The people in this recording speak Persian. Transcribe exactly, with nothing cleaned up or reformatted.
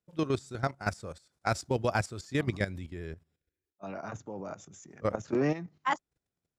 درسته هم اساس. اسباب و اساسیه میگن دیگه. آره اسباب و اساسیه. پس ببین